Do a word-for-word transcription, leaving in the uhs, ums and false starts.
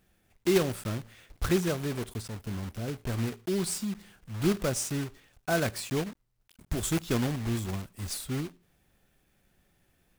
Et enfin, préserver votre santé mentale permet aussi de passer à l'action pour ceux qui en ont besoin, et ce,